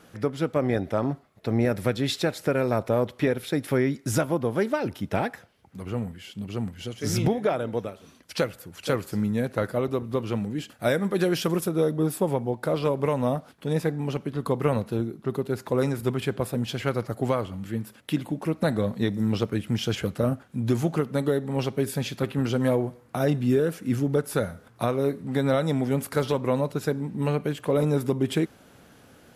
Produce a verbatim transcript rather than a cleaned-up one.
Dobrze pamiętam, to mija dwadzieścia cztery lata od pierwszej twojej zawodowej walki, tak? Dobrze mówisz, dobrze mówisz. Znaczy, z Bułgarem bodajże. W czerwcu, w czerwcu minie, tak, ale do, dobrze mówisz. A ja bym powiedział, jeszcze wrócę do jakby słowa, bo każda obrona, to nie jest jakby można powiedzieć tylko obrona, to, tylko to jest kolejne zdobycie pasa mistrza świata, tak uważam, więc kilkukrotnego jakby można powiedzieć mistrza świata, dwukrotnego jakby można powiedzieć w sensie takim, że miał I B F i W B C, ale generalnie mówiąc każda obrona to jest jakby można powiedzieć kolejne zdobycie.